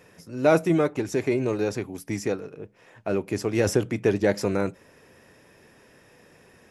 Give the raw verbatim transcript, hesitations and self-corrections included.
Lástima que el C G I no le hace justicia a, a lo que solía hacer Peter Jackson antes.